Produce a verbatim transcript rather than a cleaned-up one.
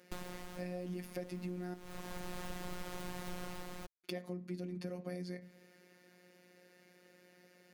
eh, gli effetti di una che ha colpito l'intero paese.